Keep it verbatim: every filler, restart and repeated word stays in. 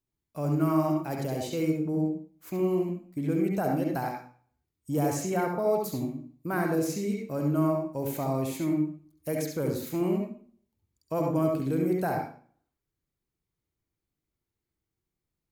ọ̀nà àjàṣe-epo fún kìlómítà mẹ́ta yà sí apá ọ̀tún máa lọ sí ọ̀nà ọ̀fà-ọ̀ṣun express fún ọgbọ̀n kìlómítà